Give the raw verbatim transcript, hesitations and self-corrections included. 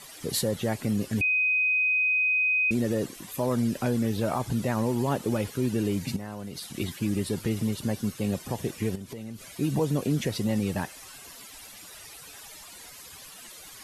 that Sir Jack and, and you know, the foreign owners are up and down all right the way through the leagues now, and it's, it's viewed as a business-making thing, a profit-driven thing, and he was not interested in any of that.